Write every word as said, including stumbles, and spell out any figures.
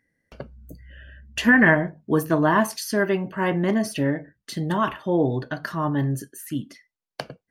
Turner was the last serving Prime Minister to not hold a Commons seat.